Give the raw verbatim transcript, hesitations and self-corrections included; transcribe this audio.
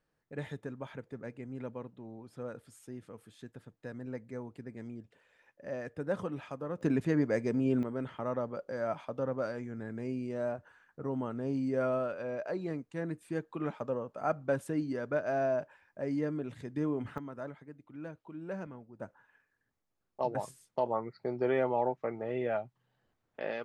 ريحة البحر بتبقى جميلة برضو سواء في الصيف أو في الشتاء، فبتعمل لك جو كده جميل. آه، تداخل الحضارات اللي فيها بيبقى جميل، ما بين حضارة بقى حضارة بقى يونانية، رومانية، آه، أيا كانت فيها كل الحضارات، عباسية بقى، أيام الخديوي ومحمد علي والحاجات دي كلها كلها موجودة. طبعا بس طبعا اسكندرية معروفة إن هي